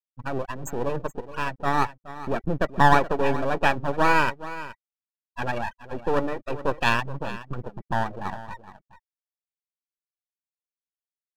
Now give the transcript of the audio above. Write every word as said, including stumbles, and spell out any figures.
หรืออ่านหนังสือเรื่องพระพุทธาก็อย่าเพิ่งสปอยตัวเองมาแล้วกันเพราะว่าอะไรอ่ะไอตัวนี้ไอตัวการ์ดมันจะสปอยเรา